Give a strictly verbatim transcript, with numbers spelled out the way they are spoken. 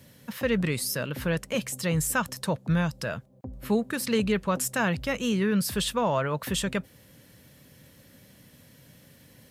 För i Bryssel för ett extrainsatt toppmöte. Fokus ligger på att stärka E U:s försvar och försöka